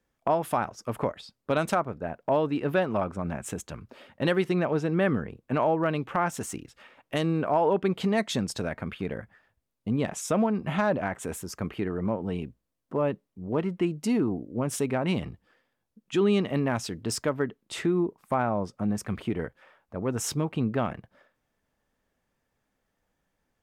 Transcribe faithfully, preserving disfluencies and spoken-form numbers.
All files, of course, but on top of that, all the event logs on that system, and everything that was in memory, and all running processes, and all open connections to that computer. And yes, someone had accessed this computer remotely, but what did they do once they got in? Julian and Nasser discovered two files on this computer that were the smoking gun.